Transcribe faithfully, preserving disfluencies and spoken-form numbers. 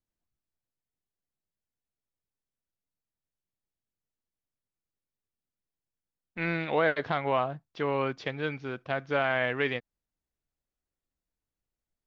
嗯，我也看过啊，就前阵子他在瑞典。